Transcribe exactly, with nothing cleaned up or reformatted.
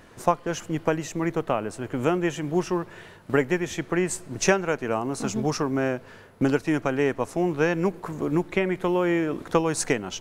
Fakt është një paligjshmëri totale, sepse ky vend është i mbushur, Bregdeti i Shqipërisë, qendra e Tiranës është mbushur me me ndërtime pa leje pafund dhe nuk nuk kemi këtë lloj këtë lloj skenash.